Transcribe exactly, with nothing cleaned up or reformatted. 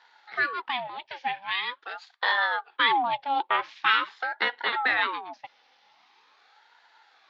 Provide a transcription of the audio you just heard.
Como tem muitos eventos, uh, tem muito acesso entre eles.